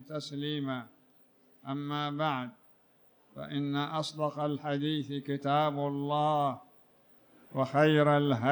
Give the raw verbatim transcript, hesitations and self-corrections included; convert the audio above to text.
تسليما. أما بعد، فإن أصدق الحديث كتاب الله، وخير الهدي